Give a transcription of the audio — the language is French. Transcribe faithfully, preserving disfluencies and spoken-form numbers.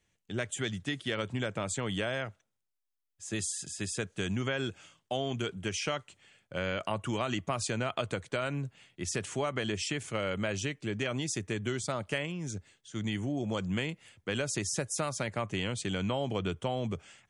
l'actualité qui a retenu l'attention hier, c'est, c'est cette nouvelle onde de choc euh, entourant les pensionnats autochtones. Et cette fois, ben, le chiffre euh, magique, le dernier, c'était deux cent quinze, souvenez-vous, au mois de mai. Ben là, c'est sept cent cinquante et un. C'est le nombre de tombes